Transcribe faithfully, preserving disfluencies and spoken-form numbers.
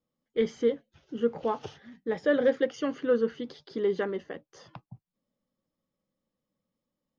Et c'est, je crois, la seule réflexion philosophique qu'il ait jamais faite.